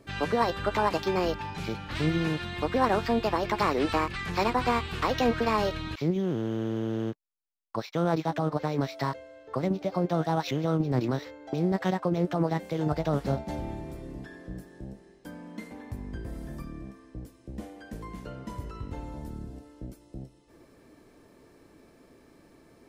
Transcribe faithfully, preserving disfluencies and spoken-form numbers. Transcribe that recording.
僕は行くことはできない。す、親友。僕はローソンでバイトがあるんだ。さらばだ、I can fly。親友。ご視聴ありがとうございました。これにて本動画は終了になります。みんなからコメントもらってるのでどうぞ。